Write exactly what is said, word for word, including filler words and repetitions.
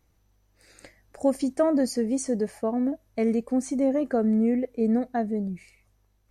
Profitant de ce vice de forme, elle les considérait comme nuls et non avenus.